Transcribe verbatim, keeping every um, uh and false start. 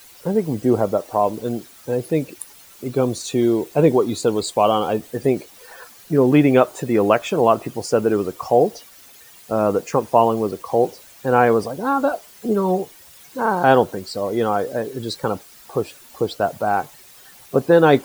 I think we do have that problem. And, and I think it comes to, I think what you said was spot on. I, I think, you know, leading up to the election, a lot of people said that it was a cult, uh, that Trump following was a cult. And I was like, ah, that, you know, nah, I don't think so. You know, I, I just kind of pushed, pushed that back. But then I,